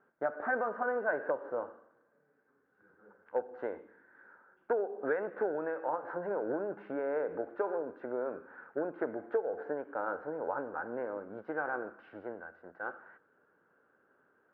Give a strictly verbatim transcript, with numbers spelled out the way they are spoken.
야, 팔 번 선행사 있어 없어? 없지. 또 when to on에 어, 선생님 on 뒤에 목적은 지금 on 뒤에 목적 없으니까 선생님 완 맞네요. 이 지랄하면 뒤진다 진짜.